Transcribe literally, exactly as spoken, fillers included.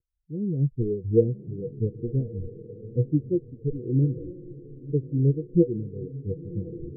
Long afterward he asked her what she had forgotten, and she said she couldn't remember, but she never could remember what she had forgotten.